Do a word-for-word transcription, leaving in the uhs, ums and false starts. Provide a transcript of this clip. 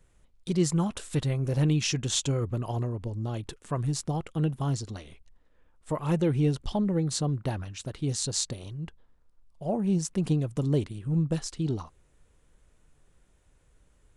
It is not fitting that any should disturb an honourable knight from his thought unadvisedly, for either he is pondering some damage that he has sustained, or he is thinking of the lady whom best he loves.